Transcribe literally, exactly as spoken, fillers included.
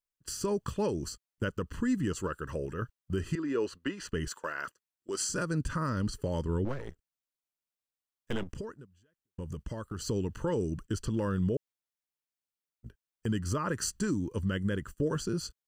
so close that the previous record holder, the Helios B spacecraft, was seven times farther away. An important objective of the Parker Solar Probe is to learn more an exotic stew of magnetic forces,